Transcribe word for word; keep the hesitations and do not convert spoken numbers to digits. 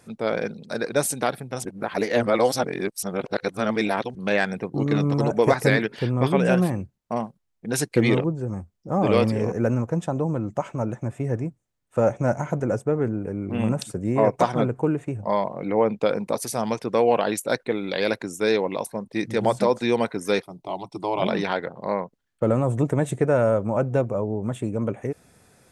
انت الناس، انت عارف، انت ناس حاليا بقى لو مثلا مثلا سنه من اللي عندهم ما يعني انت بتقول كده، انت كله ما ك- بحث كان علمي كان موجود فخلاص يعني في- زمان. اه الناس كان الكبيره موجود زمان، اه دلوقتي يعني اه لان ما كانش عندهم الطحنه اللي احنا فيها دي. فاحنا احد الاسباب ال- امم المنافسه دي هي اه الطحنه اللي طحنة. الكل فيها. اه اللي هو انت انت اساسا عمال تدور عايز تاكل عيالك ازاي، ولا اصلا ت- ت- تقضي بالظبط. يومك ازاي، فانت عمال تدور على اه اي حاجه اه فلو انا فضلت ماشي كده مؤدب او ماشي جنب الحيط،